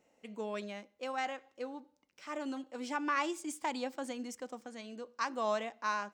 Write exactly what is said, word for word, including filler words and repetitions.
vergonha. Eu era... Eu, cara, eu, não, eu jamais estaria fazendo isso que eu tô fazendo agora, há